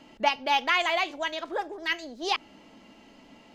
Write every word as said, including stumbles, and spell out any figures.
แดกแดกได้ไรได้ทุกวันนี้ก็เพื่อนคุณนั้นอีเหี้ย